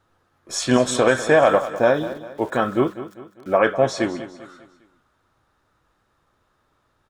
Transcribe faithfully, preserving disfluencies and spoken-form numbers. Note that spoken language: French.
Si l'on se réfère à leur taille, aucun doute, la réponse est oui.